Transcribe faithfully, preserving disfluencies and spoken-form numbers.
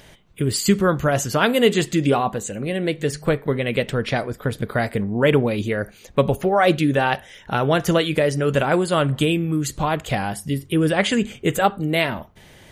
It was super impressive. So I'm going to just do the opposite. I'm going to make this quick. We're going to get to our chat with Chris McCracken right away here. But before I do that, I want to let you guys know that I was on Game Moose podcast. It was actually, it's up now.